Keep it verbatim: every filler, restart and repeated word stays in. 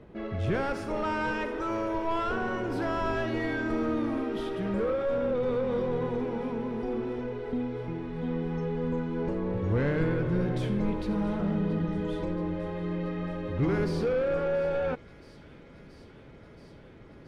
Just like the ones I used to know, where the treetops glisten.